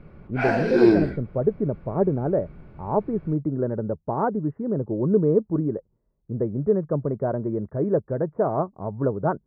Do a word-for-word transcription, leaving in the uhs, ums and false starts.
இந்த internet connection படுத்தின பாடுனால office மீட்டிங்ல நடந்த பாதி விஷயம் எனக்கு ஒண்ணுமே புரியல. இந்த இன்டர்நெட் கம்பெனிக்காரங்க என் கையில கிடைச்சா அவ்வளவுதான்.